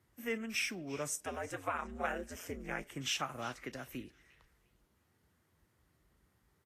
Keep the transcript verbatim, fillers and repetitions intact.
Ddim yn siŵr os dylai dy fam weld y lluniau cyn siarad gyda thi.